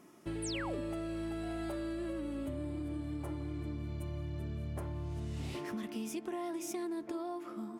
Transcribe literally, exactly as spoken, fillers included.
Хмарки зібралися надовго,